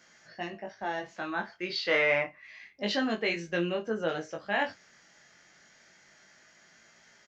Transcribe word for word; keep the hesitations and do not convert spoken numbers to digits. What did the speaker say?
לכן ככה שמחתי שיש לנו את ההזדמנות הזו לשוחח.